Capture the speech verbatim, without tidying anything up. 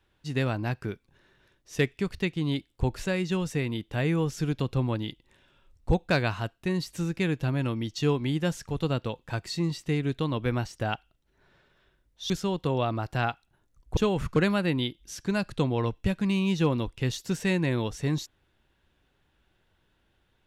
ではなく、積極的に国際情勢に対応するとともに、国家が発展し続けるための道を見出すことだと確信していると述べました。副総統はまた、省府これまでに少なくともろっぴゃくにん以上の傑出青年を選出